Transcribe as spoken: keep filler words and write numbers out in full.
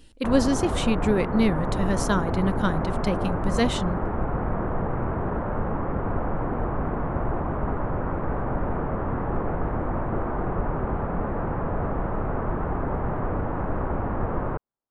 It was as if she drew it nearer to her side in a kind of taking possession.